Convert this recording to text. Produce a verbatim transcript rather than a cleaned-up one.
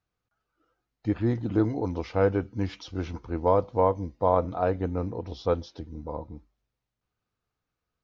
Die Regelung unterscheidet nicht zwischen Privatwagen, bahneigenen oder sonstigen Wagen.